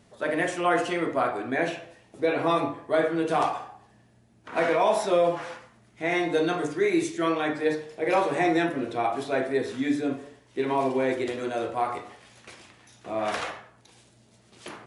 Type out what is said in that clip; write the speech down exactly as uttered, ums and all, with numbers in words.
It's like an extra large chamber pocket with mesh. I've got it hung right from the top. I could also hang the number threes strung like this. I could also hang them from the top, just like this. Use them, get them all the way, get into another pocket. Uh,